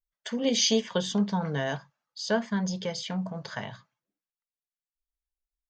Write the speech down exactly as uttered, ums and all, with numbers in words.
Tous les chiffres sont en heures, sauf indication contraire.